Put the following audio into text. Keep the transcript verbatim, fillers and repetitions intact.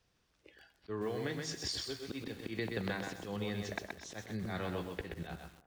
The Romans swiftly defeated the Macedonians at the Second Battle of Pydna.